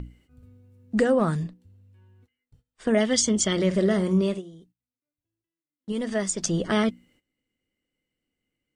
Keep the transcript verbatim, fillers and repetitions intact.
Go on. For ever since I live alone near the university, I